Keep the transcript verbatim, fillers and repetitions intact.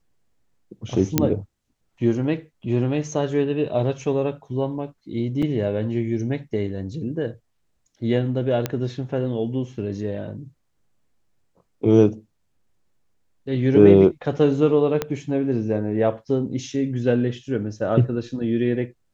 O şekilde. Aslında yürümek yürümek sadece öyle bir araç olarak kullanmak iyi değil ya. Bence yürümek de eğlenceli de. Yanında bir arkadaşın falan olduğu sürece yani. Evet. Ya yürümeyi Ee, bir katalizör olarak düşünebiliriz yani. Yaptığın işi güzelleştiriyor. Mesela arkadaşınla yürüyerek